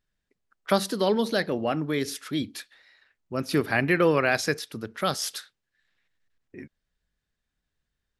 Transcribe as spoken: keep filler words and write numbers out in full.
Trust is almost like a one-way street. Once you've handed over assets to the trust,